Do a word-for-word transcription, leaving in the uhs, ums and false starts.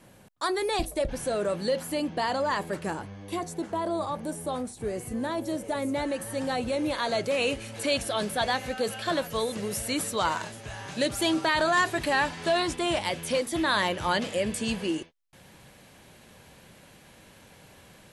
On the next episode of Lip Sync Battle Africa, catch the battle of the songstress. Niger's dynamic singer Yemi Alade takes on South Africa's colorful Busiswa. Lip Sync Battle Africa, Thursday at ten to nine on M T V.